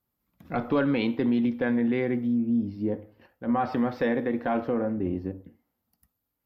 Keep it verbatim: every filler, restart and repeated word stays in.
Attualmente milita nell'Eredivisie, la massima serie del calcio olandese.